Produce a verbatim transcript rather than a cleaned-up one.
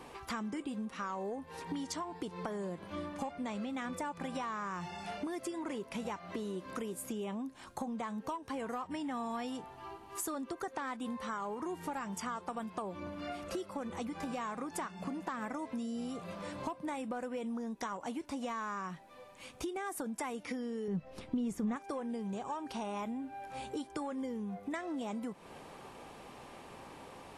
ทำด้วยดินเผามีช่องปิดเปิดพบในแม่น้ำเจ้าพระยาเมื่อจิ้งหรีดขยับปีกกรีดเสียงคงดังก้องไพเราะไม่น้อยส่วนตุ๊กตาดินเผารูปฝรั่งชาวตะวันตกที่คนอยุธยารู้จักคุ้นตารูปนี้พบในบริเวณเมืองเก่าอยุธยาที่น่าสนใจคือมีสุนัขตัวหนึ่งในอ้อมแขนอีกตัวหนึ่งนั่งแหงนอยู่